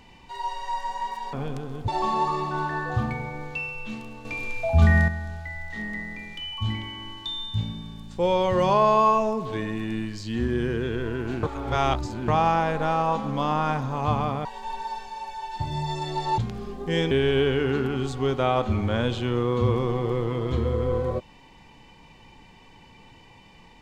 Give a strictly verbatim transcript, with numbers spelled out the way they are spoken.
For all these years I've cried out my heart in tears without measure.